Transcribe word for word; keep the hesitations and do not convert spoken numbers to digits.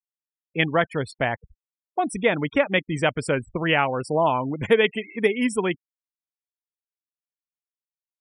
in retrospect. Once again, we can't make these episodes three hours long. They, they, could, they easily